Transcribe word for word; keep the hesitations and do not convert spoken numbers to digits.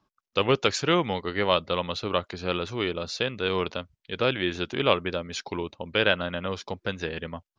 Ta võtaks rõõmuga kevadel oma sõbrakese jälle suvilasse enda juurde ja talvised ülalpidamiskulud on perenaine nõus kompenseerima.